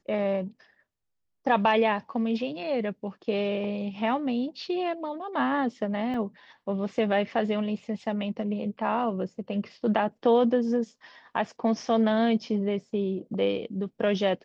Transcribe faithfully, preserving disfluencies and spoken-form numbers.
é, trabalhar como engenheira, porque realmente é mão na massa, né? Ou, ou você vai fazer um licenciamento ambiental, você tem que estudar todas as, as consonantes desse, de- do projeto